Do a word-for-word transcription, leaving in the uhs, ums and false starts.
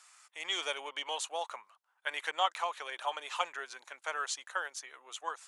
He knew that it would be most welcome, and he could not calculate how many hundreds in Confederacy currency it was worth.